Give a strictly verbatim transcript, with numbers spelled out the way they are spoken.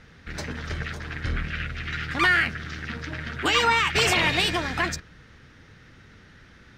Come on! Where you at? These are illegal and